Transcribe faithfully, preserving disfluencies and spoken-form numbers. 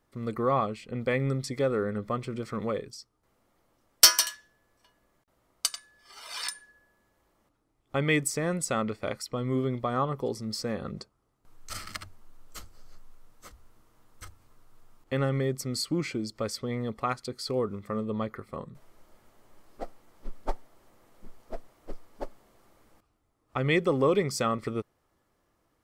from the garage and bang them together in a bunch of different ways. I made sand sound effects by moving Bionicles in sand. And I made some swooshes by swinging a plastic sword in front of the microphone. I made the loading sound for the